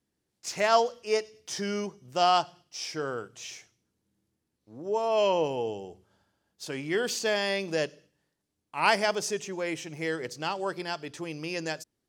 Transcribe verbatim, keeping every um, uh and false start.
Tell it to the church. Whoa. So you're saying that I have a situation here, it's not working out between me and that